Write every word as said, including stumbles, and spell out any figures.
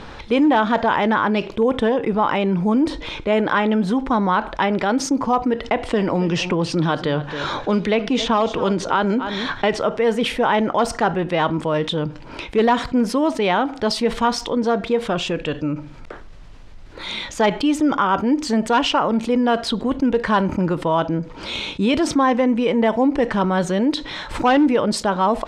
Linda hatte eine Anekdote über einen Hund, der in einem Supermarkt einen ganzen Korb mit Äpfeln umgestoßen hatte. Und Blackie schaut uns an, als ob er sich für einen Oscar bewerben wollte. Wir lachten so sehr, dass wir fast unser Bier verschütteten. Seit diesem Abend sind Sascha und Linda zu guten Bekannten geworden. Jedes Mal, wenn wir in der Rumpelkammer sind, freuen wir uns darauf,